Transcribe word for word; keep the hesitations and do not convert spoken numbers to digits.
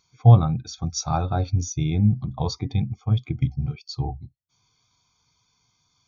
Vorland ist von zahlreichen Seen und ausgedehnten Feuchtgebieten durchzogen.